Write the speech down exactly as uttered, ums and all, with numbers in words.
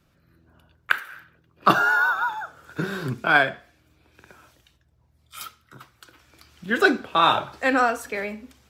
Alright. Yours like popped. I know, that's scary.